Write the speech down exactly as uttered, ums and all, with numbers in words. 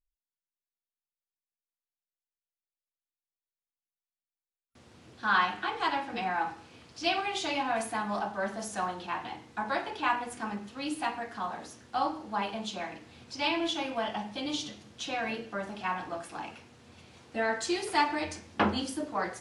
Hi, I'm Heather from Arrow. Today we're going to show you how to assemble a Bertha sewing cabinet. Our Bertha cabinets come in three separate colors, oak, white, and cherry. Today I'm going to show you what a finished cherry Bertha cabinet looks like. There are two separate leaf supports